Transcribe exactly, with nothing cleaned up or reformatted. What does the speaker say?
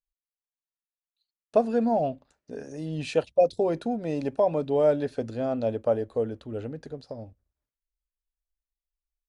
Pas vraiment. Euh, Il cherche pas trop et tout, mais il est pas en mode ouais, allez, faites rien, n'allez pas à l'école et tout. Il a jamais été comme ça, hein.